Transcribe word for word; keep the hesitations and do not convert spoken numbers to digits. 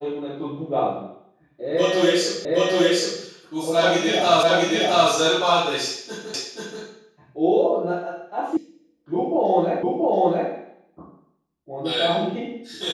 é tudo bugado. É, enquanto isso, é, enquanto isso o frag dele tá, tá zero barra dez. Ou, assim, do bom, né? Do bom, né? Quando é. tá ruim.